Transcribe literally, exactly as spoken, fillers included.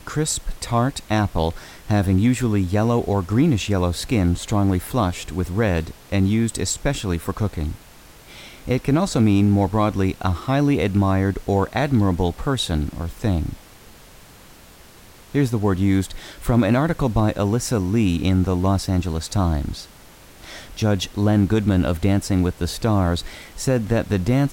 Crisp, tart apple, having usually yellow or greenish-yellow skin strongly flushed with red and used especially for cooking. It can also mean, more broadly, a highly admired or admirable person or thing. Here's the word used from an article by Alyssa Lee in the Los Angeles Times. Judge Len Goodman of Dancing with the Stars said that the dance